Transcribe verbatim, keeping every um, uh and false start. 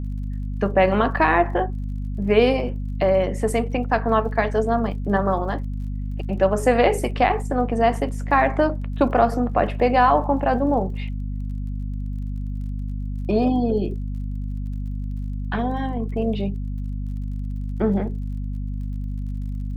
Tu pega uma carta, vê... É, você sempre tem que estar com nove cartas na, na mão, né? Então você vê se quer, se não quiser, você descarta que o próximo pode pegar ou comprar do monte. E... Ah, entendi. Uhum.